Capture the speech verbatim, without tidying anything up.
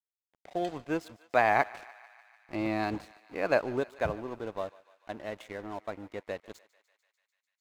pull this back, and yeah, that lip's got a little bit of a, an edge here. I don't know if I can get that just